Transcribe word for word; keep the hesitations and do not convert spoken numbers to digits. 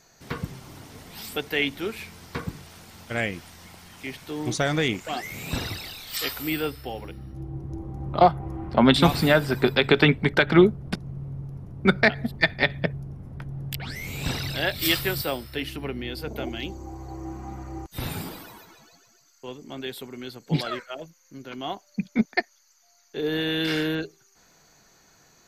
Pateitos. Espera aí. Isto... Não saiam daí. Pá, é comida de pobre. Oh, ao menos não cozinhados. É que, é que eu tenho que comer que está cru. Ah, e atenção, tens sobremesa também. Pode, mandei a sobremesa para o lado errado, não tem mal. Uh...